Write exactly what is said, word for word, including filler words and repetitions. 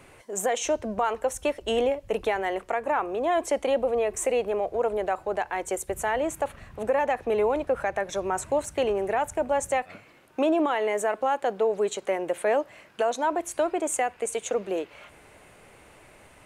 За счет банковских или региональных программ меняются требования к среднему уровню дохода ай ти-специалистов в городах-миллионниках, а также в Московской и Ленинградской областях. Минимальная зарплата до вычета эн дэ эф эл должна быть сто пятьдесят тысяч рублей.